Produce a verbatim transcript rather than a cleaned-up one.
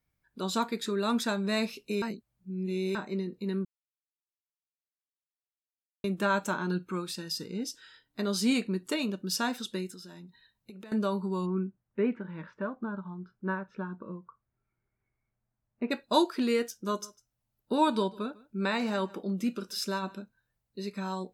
dan zak ik zo langzaam weg in, nee, in een, in een data aan het processen is. En dan zie ik meteen dat mijn cijfers beter zijn. Ik ben dan gewoon beter hersteld naderhand, na het slapen ook. Ik heb ook geleerd dat oordoppen mij helpen om dieper te slapen. Dus ik haal